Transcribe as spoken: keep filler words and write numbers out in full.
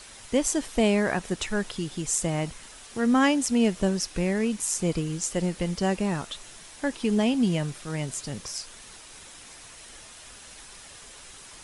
"This affair of the turkey," he said, "reminds me of those buried cities that have been dug out. Herculaneum, for instance."